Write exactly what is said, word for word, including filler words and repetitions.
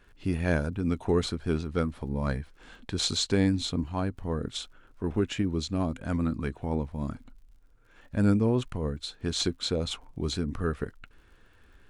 He had, in the course of his eventful life, to sustain some high parts for which he was not eminently qualified, and in those parts his success was imperfect.